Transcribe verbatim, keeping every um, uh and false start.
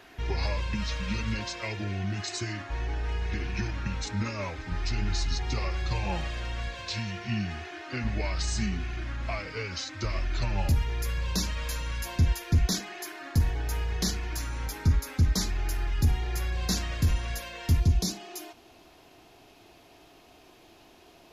For hot beats for your next album or mixtape, get your beats now from Genesis dot com. G E N Y C I S dot com.